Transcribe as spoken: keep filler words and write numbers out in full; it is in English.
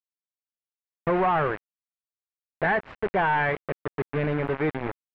Harari. That's the guy at the beginning of the video.